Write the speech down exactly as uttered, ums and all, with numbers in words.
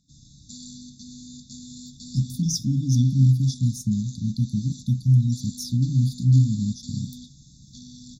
Etwas würde sollte man verschließen, damit der Geruch der Kanalisation nicht in die Wohnung steigt.